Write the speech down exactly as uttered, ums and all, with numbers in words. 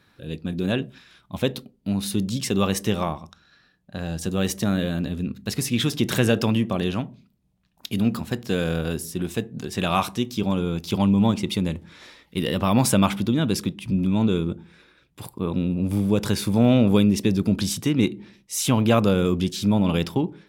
avec McDonald's, en fait, on se dit que ça doit rester rare. Euh, ça doit rester un, un événement. Parce que c'est quelque chose qui est très attendu par les gens. Et donc, en fait, euh, c'est, le fait, c'est la rareté qui rend, le, qui rend le moment exceptionnel. Et apparemment, ça marche plutôt bien parce que tu me demandes... Euh, pour, on, on vous voit très souvent, on voit une espèce de complicité, mais si on regarde euh, objectivement dans le rétro,